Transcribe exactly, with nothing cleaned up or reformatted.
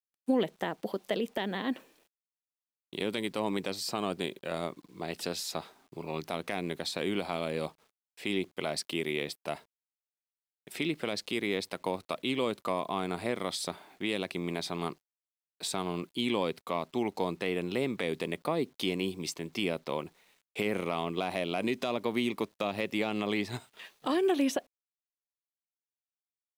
mulle tämä puhutteli tänään. Ja jotenkin tuohon, mitä sä sanoit, niin äh, mä itse asiassa, mulla oli täällä kännykässä ylhäällä jo Filippiläiskirjeistä. Filippiläiskirjeistä kohta, iloitkaa aina Herrassa, vieläkin minä sanon, sanon iloitkaa, tulkoon teidän lempeytenne kaikkien ihmisten tietoon. Herra on lähellä. Nyt alkoi vilkuttaa heti Anna-Liisa. Anna-Liisa,